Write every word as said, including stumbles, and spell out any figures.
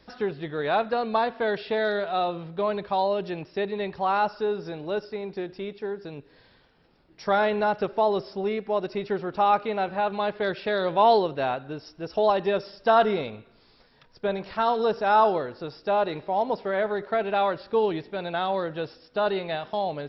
Master's degree. I've done my fair share of going to college and sitting in classes and listening to teachers and trying not to fall asleep while the teachers were talking. I've had my fair share of all of that. This, this whole idea of studying, spending countless hours of studying. For almost for every credit hour at school, you spend an hour just studying at home. And